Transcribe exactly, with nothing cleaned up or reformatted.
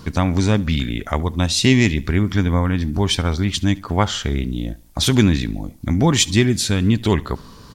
и там в изобилии. А вот на севере привыкли добавлять в борщ различные квашения, особенно зимой. Борщ делится не только